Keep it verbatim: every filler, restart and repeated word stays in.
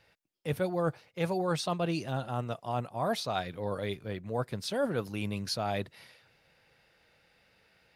If it were if it were somebody on, on the on our side or a, a more conservative leaning side,